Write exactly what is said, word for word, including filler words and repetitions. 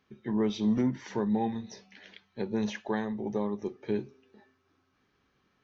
Irresolute for a moment, it then scrambled out of the pit.